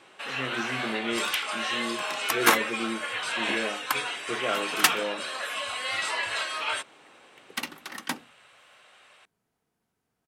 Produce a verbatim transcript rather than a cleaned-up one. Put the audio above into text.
Easy to manage, easy, very lively, easier, especially our people.